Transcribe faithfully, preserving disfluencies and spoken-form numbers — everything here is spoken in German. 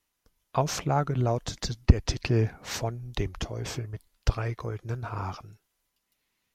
Auflage lautete der Titel "Von dem Teufel mit drei goldenen Haaren".